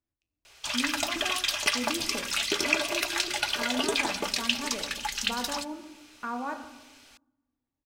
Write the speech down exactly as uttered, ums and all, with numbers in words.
ᱱᱤᱛ ᱩᱫᱤᱥᱥᱚ ᱦᱚᱲ ᱠᱩᱥᱤ ᱟᱭᱢᱟ ᱜᱟᱱ ᱥᱟᱸᱜᱷᱟᱨ ᱨᱮ ᱵᱟᱫᱟᱣᱩᱱ ᱟᱣᱟᱫ